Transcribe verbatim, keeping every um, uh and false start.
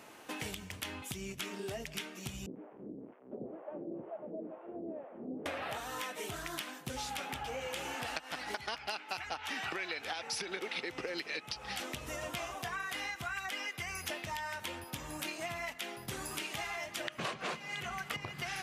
सीधी लगती Brilliant, absolutely brilliant.